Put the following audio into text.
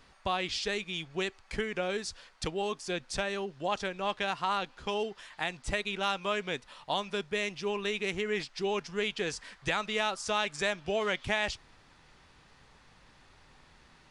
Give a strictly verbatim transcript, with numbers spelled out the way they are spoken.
by Shaggy Whip. Kudos towards the tail. Watanaka, Hard Cool, and Tegila Moment. On the bend, your leader here is George Regis. Down the outside, Zambora Cash.